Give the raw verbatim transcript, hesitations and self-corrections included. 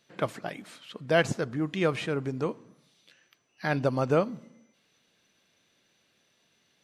of life. So that's the beauty of Sri Aurobindo and the mother.